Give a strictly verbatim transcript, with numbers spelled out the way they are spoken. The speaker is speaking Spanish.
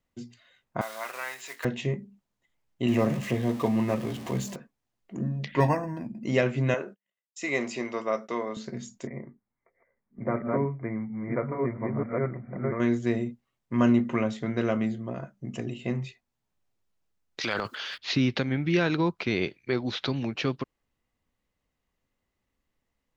agarra ese caché y lo refleja como una respuesta. Probablemente, y al final siguen siendo datos, este, datos de, datos de información, o sea, no es de manipulación de la misma inteligencia. Claro, sí, también vi algo que me gustó mucho.